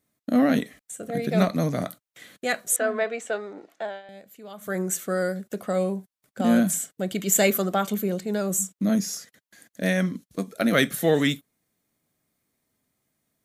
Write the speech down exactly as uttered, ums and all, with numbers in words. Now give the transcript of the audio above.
All right. So there I you go. I did not know that. Yeah, so maybe some uh, few offerings for the crow gods. Yeah. Might keep you safe on the battlefield, who knows? Nice. Um, but anyway, before we